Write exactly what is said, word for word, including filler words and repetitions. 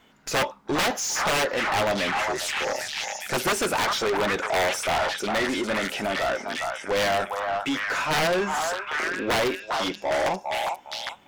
So let's start in elementary school, because this is actually when it all starts, and maybe even in kindergarten, where because white people